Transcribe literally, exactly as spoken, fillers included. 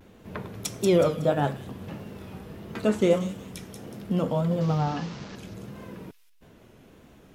Year of the Rat. Kasi noon yung mga